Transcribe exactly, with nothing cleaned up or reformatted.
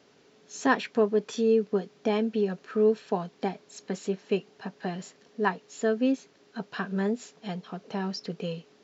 Such property would then be approved for that specific purpose, like serviced apartments and hotels today.